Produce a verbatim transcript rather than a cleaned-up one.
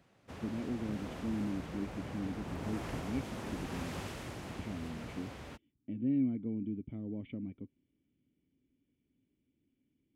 So that was all just fun last week. We're trying to get the host connected to the damn power washer. And then I go and do the power washer. I'm like, okay.